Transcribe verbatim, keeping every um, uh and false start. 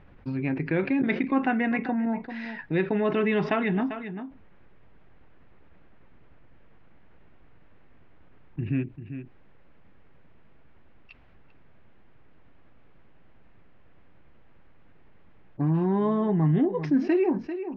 Oso gigante. Creo que en México también hay como, hay como otros dinosaurios, ¿no? Ujú, ujú. Oh, mamuts, ¿en serio?